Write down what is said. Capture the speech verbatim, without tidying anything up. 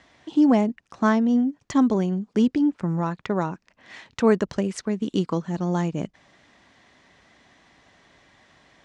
He went climbing, tumbling, leaping from rock to rock, toward the place where the eagle had alighted.